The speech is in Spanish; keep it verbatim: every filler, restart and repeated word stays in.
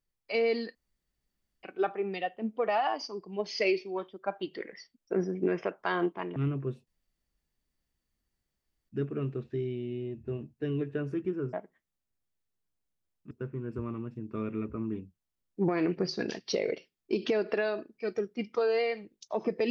El, la primera temporada son como seis u ocho capítulos, entonces no está tan, tan No, larga. no, pues de pronto sí to- tengo el chance, quizás este fin de semana me siento a verla también. Bueno, pues suena chévere. ¿Y qué otro, qué otro tipo de, o qué